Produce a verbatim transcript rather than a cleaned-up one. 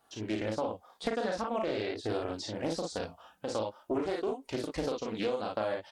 준비를 해서 최근에 삼월에 제가 런칭을 했었어요. 그래서 올해도 계속해서 좀 이어나갈